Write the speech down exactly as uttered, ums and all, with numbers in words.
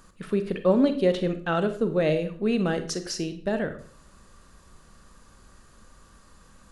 If we could only get him out of the way, we might succeed better.